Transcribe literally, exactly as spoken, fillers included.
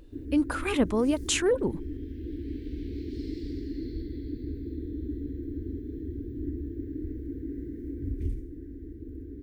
Incredible yet true.